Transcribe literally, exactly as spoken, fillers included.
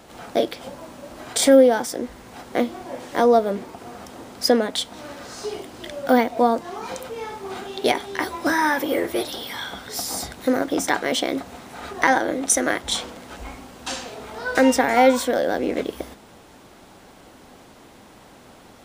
Like, truly awesome. I, I love him so much. Okay, well, yeah, I love your videos. Come on, please stop motion. I love him so much. I'm sorry, I just really love your videos.